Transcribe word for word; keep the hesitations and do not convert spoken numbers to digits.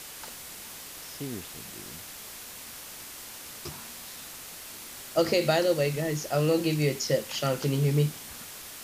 Seriously, dude. Okay, by the way, guys, I'm gonna give you a tip. Sean, can you hear me?